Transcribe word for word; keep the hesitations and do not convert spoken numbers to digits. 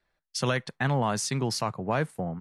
Select Analyze Single Cycle Waveform